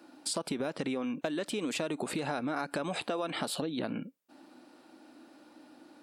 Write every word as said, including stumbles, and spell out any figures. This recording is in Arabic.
منصة باتريون التي نشارك فيها معك محتوى حصريا.